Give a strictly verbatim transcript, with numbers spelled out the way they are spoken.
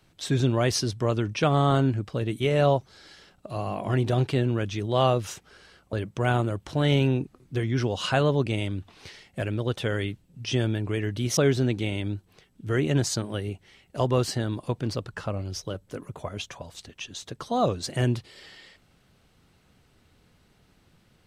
Susan Rice's brother John, who played at Yale, uh, Arnie Duncan, Reggie Love, played at Brown. They're playing their usual high-level game at a military gym in Greater D C. Players in the game, very innocently, elbows him, opens up a cut on his lip that requires twelve stitches to close. And